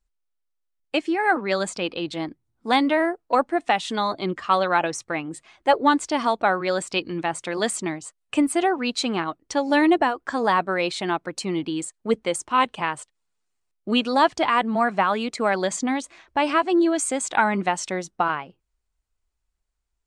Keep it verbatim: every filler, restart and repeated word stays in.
If you're a real estate agent, lender, or professional in Colorado Springs that wants to help our real estate investor listeners, consider reaching out to learn about collaboration opportunities with this podcast. We'd love to add more value to our listeners by having you assist our investors buy,